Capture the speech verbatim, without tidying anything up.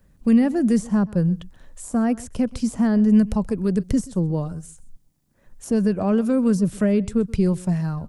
Whenever this happened, Sykes kept his hand in the pocket where the pistol was, so that Oliver was afraid to appeal for help.